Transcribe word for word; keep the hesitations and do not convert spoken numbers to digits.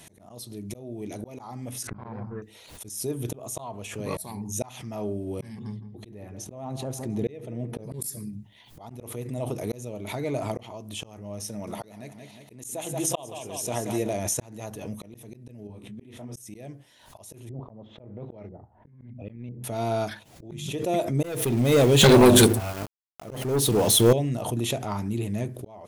لكن اقصد الجو الاجواء العامه في اسكندريه في الصيف بتبقى صعبه شويه، تبقى يعني صعبة. زحمه و... م- وكده يعني. بس لو انا عندي شغف اسكندريه فانا ممكن اروح موسم. مثلا، وعندي رفاهيه ان انا اخد اجازه ولا حاجه، لا هروح اقضي شهر مثلا ولا حاجه هناك. لان الساحل دي صعبه شويه، الساحل دي لا، الساحل دي هتبقى مكلفه جدا، وكبيري خمس ايام اصرف لي فيهم خمستاشر باك وارجع، فاهمني؟ ف والشتاء مية في المية يا باشا، حاجة بادجت. اروح الاقصر واسوان، اخد لي شقه على النيل هناك واقعد